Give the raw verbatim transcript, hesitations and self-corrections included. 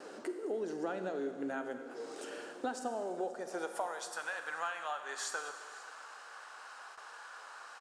all this rain that we've been having. Last time I was walking through the forest and it had been raining like this, there was a